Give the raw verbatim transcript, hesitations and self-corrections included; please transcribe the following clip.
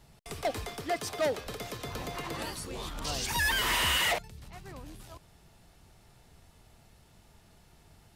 Let's go! Nice.